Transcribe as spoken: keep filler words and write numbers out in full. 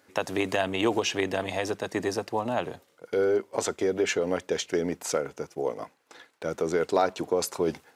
Tehát védelmi, jogos védelmi helyzetet idézett volna elő? Az a kérdés, hogy a nagy testvér mit szeretett volna. Tehát azért látjuk azt, hogy